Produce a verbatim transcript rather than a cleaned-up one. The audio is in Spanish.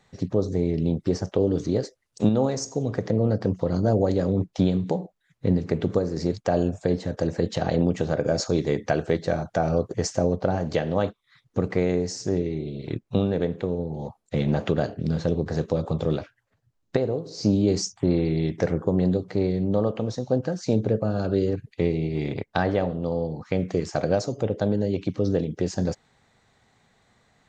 tipos de limpieza todos los días. No es como que tenga una temporada o haya un tiempo en el que tú puedes decir tal fecha, tal fecha hay mucho sargazo y de tal fecha a tal, esta otra ya no hay, porque es eh, un evento eh, natural, no es algo que se pueda controlar. Pero sí este, te recomiendo que no lo tomes en cuenta. Siempre va a haber, eh, haya o no gente de sargazo, pero también hay equipos de limpieza en las